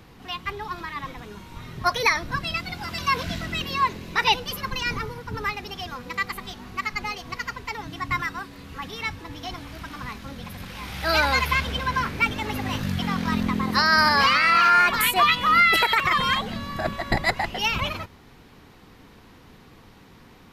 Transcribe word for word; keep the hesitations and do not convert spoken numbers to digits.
Ano ang mararamdaman mo? Okay lang? Okay lang, pero okay lang. Hindi po pwede yun. Bakit? Hindi sinuklian ang buong pagmamahal na binigay mo. Nakakasakit, nakakagalit, nakakapagtanong. Di ba tama ko? Mahirap magbigay ng buong pagmamahal kung hindi ka sasuklian. Oh. Pero para sa akin, ginawa mo. Lagi kang may sukli. Ikaw ang kwarenta para sa akin. Oh.